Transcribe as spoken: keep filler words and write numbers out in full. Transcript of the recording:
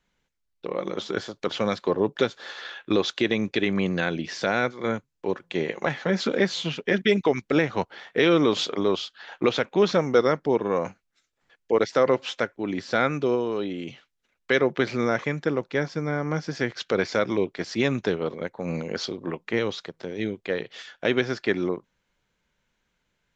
Todas las- esas personas corruptas los quieren criminalizar porque, bueno, eso, eso es bien complejo. Ellos los, los, los acusan, ¿verdad? Por, por estar obstaculizando y, pero pues la gente lo que hace nada más es expresar lo que siente, ¿verdad? Con esos bloqueos que te digo que hay, hay veces que lo,